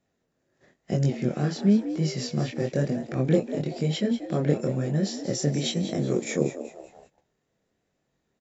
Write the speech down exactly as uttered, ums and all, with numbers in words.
And if you ask me, this is much better than public education, public awareness, exhibition and roadshow.